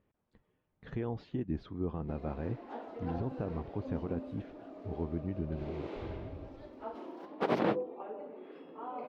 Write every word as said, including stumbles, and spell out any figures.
Créanciers des souverains navarrais, ils entament un procès relatif aux revenus de Nemours.